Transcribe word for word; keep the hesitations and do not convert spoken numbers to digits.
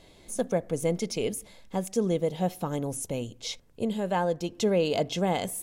of Representatives has delivered her final speech. In her valedictory address,